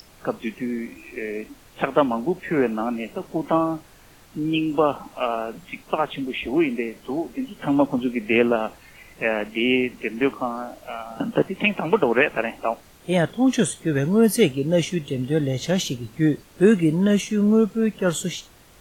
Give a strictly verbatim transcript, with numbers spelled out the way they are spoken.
갑자기 작다 망고 표에 나네서 고단 닝바 직파 친구 쉬우인데 또 진짜 정말 건조기 데라 데 덴도카 안타티 생 당부도 오래 다네 또 야 통주스 그 외모제 기나슈 덴도 레샤시기 그 여기 나슈 물부 결수